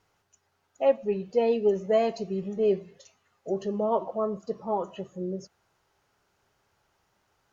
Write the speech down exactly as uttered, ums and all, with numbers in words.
Every day was there to be lived, or to mark one's departure from this